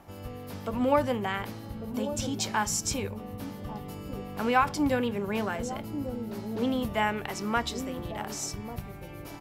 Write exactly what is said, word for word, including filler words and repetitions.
But more than that, they teach us too. And we often don't even realize it. We need them as much as they need us.